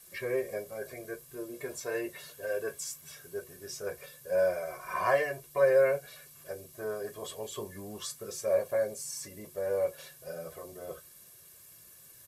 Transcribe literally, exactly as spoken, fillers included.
Okay, and I think that uh, we can say uh, that's, that it is a uh, high-end player, and uh, it was also used as a reference C D player uh, from the